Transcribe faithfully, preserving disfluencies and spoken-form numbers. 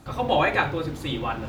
ก็เขาบอกให้กักตัวสิบสี่วัน